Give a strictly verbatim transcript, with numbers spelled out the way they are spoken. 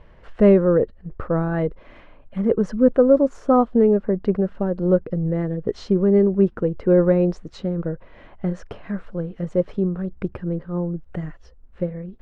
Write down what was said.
favorite and pride, and it was with a little softening of her dignified look and manner that she went in weekly to arrange the chamber as carefully as if he might be coming home that very